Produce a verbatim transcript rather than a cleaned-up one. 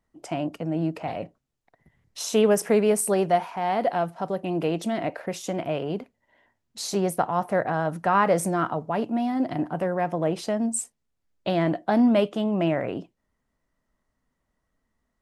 tank in the U K. She was previously the head of public engagement at Christian Aid. She is the author of God is Not a White Man and Other Revelations and Unmaking Mary.